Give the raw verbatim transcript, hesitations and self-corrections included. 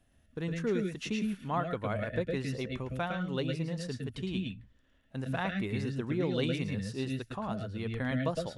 But in truth, the chief mark of our epoch is a profound laziness and fatigue. And the fact is that the real laziness is the cause of the apparent bustle.